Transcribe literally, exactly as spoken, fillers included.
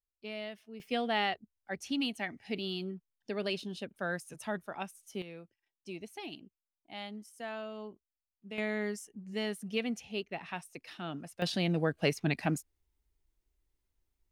If we feel that our teammates aren't putting the relationship first, it's hard for us to do the same. And so there's this give and take that has to come, especially in the workplace when it comes